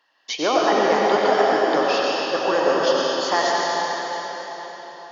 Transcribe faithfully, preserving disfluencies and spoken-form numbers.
La producció anirà tota a pintors, decoradors, sastres...